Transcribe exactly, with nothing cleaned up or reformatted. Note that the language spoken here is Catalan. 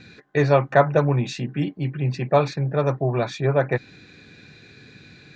És el cap de municipi i principal centre de població d'aquest municipi.